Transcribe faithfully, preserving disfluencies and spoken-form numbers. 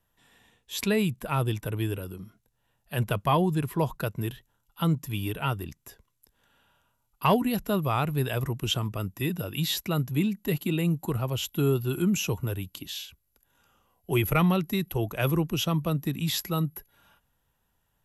Sleit aðildarviðræðum, enda báðir flokkarnir andvígir aðild. Áréttað var við Evrópusambandið að Ísland vildi ekki lengur hafa stöðu umsóknaríkis og í framhaldi tók Evrópusambandið Ísland